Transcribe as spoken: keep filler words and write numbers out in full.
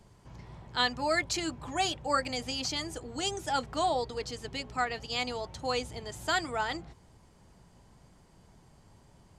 On board two great organizations, Wings of Gold, which is a big part of the annual Toys in the Sun run,